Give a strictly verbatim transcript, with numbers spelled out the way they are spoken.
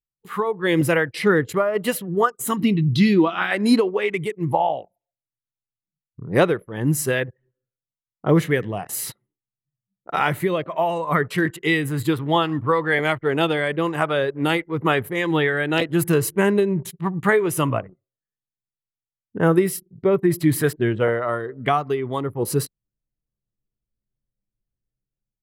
programs at our church, but I just want something to do. I need a way to get involved. The other friend said, I wish we had less. I feel like all our church is is just one program after another. I don't have a night with my family or a night just to spend and pray with somebody. Now, these both these two sisters are, are godly, wonderful sisters.